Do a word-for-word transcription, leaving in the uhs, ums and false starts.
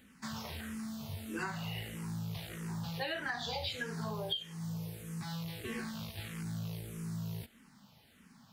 Да. Наверное, о женщинах думаешь. Да.